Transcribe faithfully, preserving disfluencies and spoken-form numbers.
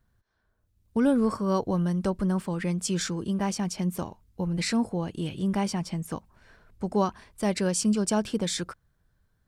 无论如何，我们都不能否认技术应该向前走，我们的生活也应该向前走。不过，在这新旧交替的时刻，